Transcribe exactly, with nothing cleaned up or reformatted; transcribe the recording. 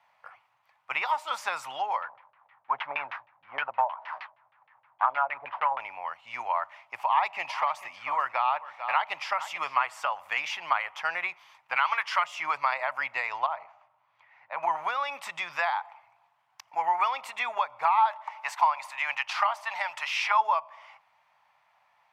But he also says Lord, which means you're the boss. I'm not in control anymore. You are. If I can trust that you are God, and I can trust you with my salvation, my eternity, then I'm going to trust you with my everyday life. And we're willing to do that. When we're willing to do what God is calling us to do and to trust in him to show up